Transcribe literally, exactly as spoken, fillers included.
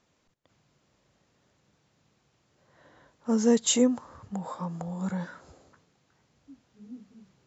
а зачем мухоморы